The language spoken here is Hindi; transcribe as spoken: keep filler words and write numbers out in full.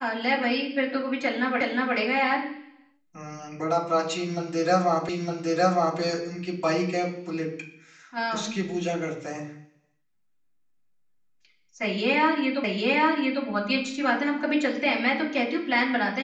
हल है भाई, फिर तो कभी चलना पड़, चलना पड़ेगा यार। हम्म, बड़ा प्राचीन मंदिर है वहां पे मंदिर है वहां पे उनकी बाइक है बुलेट। हाँ। उसकी पूजा करते हैं। सही है यार, ये तो बहुत ही अच्छी बात है, हम कभी चलते हैं। मैं तो कहती हूँ प्लान बनाते हैं।